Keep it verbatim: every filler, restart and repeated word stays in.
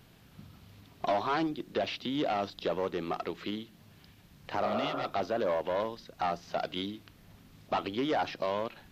آهنگ دشتی از جواد معروفی، ترانه و غزل آواز از سعدی، بقیه اشعار